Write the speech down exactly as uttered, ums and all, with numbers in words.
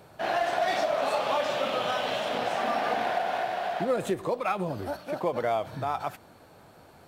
Você ficou bravo, Rodrigo? Ficou bravo. Tá?